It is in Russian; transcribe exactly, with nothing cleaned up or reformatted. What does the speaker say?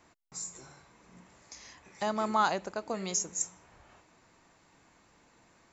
mma это какой месяц